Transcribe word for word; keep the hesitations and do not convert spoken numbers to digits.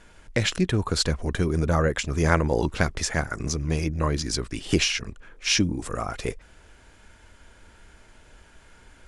Ashley took a step or two in the direction of the animal, who clapped his hands and made noises of the hish and shoo variety.